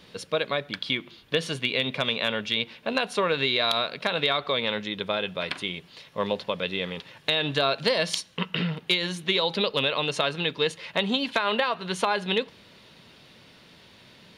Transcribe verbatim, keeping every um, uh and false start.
but it might be cute. This is the incoming energy, and that's sort of the uh, kind of the outgoing energy divided by d, or multiplied by d, I mean. And uh, this is the ultimate limit on the size of a nucleus, and he found out that the size of a nucleus